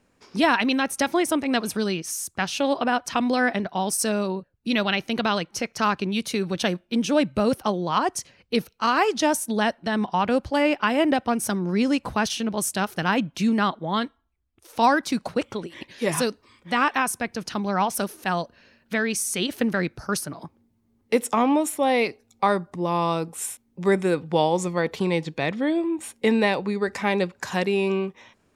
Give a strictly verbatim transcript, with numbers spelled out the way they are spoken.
Yeah, I mean, that's definitely something that was really special about Tumblr. And also, you know, when I think about like TikTok and YouTube, which I enjoy both a lot, if I just let them autoplay, I end up on some really questionable stuff that I do not want far too quickly. Yeah. So that aspect of Tumblr also felt very safe and very personal. It's almost like our blogs were the walls of our teenage bedrooms, in that we were kind of cutting